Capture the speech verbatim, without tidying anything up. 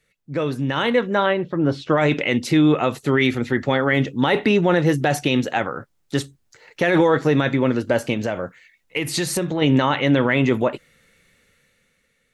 goes nine of nine from the stripe and two of three from three-point range. Might be one of his best games ever. Just categorically might be one of his best games ever. It's just simply not in the range of what